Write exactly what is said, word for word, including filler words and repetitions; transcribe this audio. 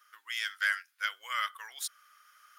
reinvent their work are also